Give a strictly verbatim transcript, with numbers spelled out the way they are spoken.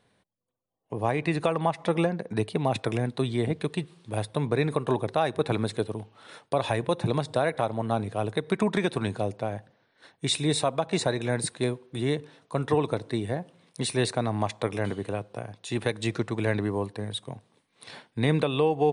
Why it is called master gland? देखिए master gland तो ये है क्योंकि वास्तव में ब्रेन कंट्रोल करता है हाइपोथैलेमस के थ्रू, पर हाइपोथैलेमस डायरेक्ट हार्मोन ना निकाल के पिट्यूटरी के थ्रू निकालता है, इसलिए सब बाकी सारी ग्लैंड्स के ये कंट्रोल करती है, इसलिए इसका नाम मास्टर ग्लैंड भी कहलाता है। चीफ एग्जीक्यूटिव ग्लैंड भी बोलते हैं इसको। Name the lobe of